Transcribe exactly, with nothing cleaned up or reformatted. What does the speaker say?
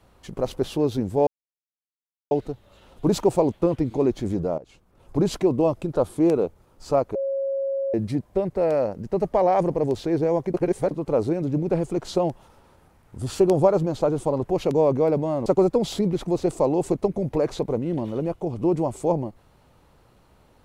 para as pessoas em volta. Por isso que eu falo tanto em coletividade. Por isso que eu dou uma quinta-feira, saca, de tanta, de tanta palavra para vocês. É uma quinta-feira que eu estou trazendo, de muita reflexão. Chegam várias mensagens falando, poxa, Gog, olha, mano, essa coisa tão simples que você falou foi tão complexa para mim, mano. Ela me acordou de uma forma